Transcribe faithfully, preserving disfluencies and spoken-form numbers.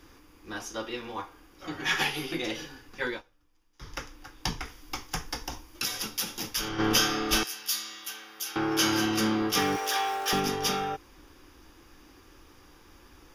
mess it up even more. Alright. Okay, here we go.